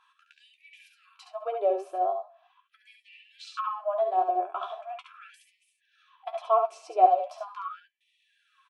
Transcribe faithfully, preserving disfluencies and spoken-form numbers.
to the windowsill, and they lavished on one another a hundred caresses, and talked together till dawn.